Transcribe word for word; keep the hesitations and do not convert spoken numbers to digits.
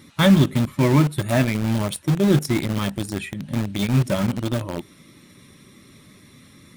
I'm looking forward to having more stability in my position and being done with the whole